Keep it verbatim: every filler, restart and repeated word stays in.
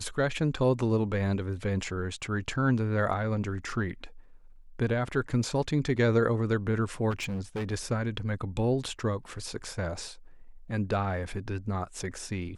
Discretion told the little band of adventurers to return to their island retreat, but after consulting together over their bitter fortunes, they decided to make a bold stroke for success and die if it did not succeed.